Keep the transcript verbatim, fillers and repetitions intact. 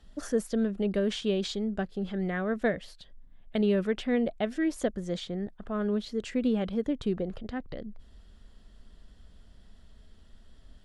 system of negotiation Buckingham now reversed, and he overturned every supposition upon which the treaty had hitherto been conducted.